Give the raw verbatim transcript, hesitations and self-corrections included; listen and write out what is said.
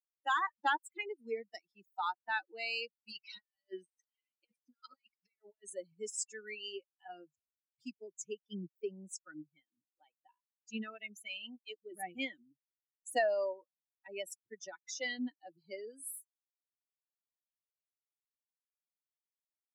that that's kind of weird that he thought that way, because it's not like there was a history of people taking things from him like that. Do you know what I'm saying? It was right. him. So I guess projection of his.